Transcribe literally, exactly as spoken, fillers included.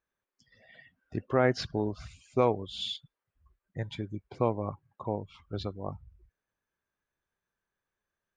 The Bright Spool flows into the Plover Cove Reservoir.